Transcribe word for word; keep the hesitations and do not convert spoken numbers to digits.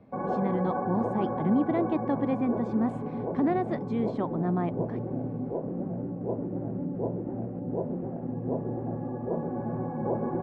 シナルの防災アルミブランケットをプレゼントします。必ず住所、お名前、お書き